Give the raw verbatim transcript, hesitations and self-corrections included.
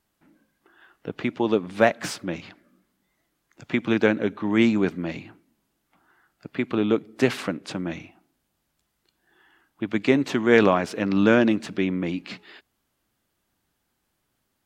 the people that vex me, the people who don't agree with me, the people who look different to me. We begin to realize in learning to be meek